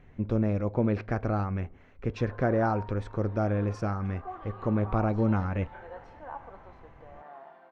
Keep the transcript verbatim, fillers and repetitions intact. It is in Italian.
nero come il catrame, che cercare altro e scordare l'esame è come paragonare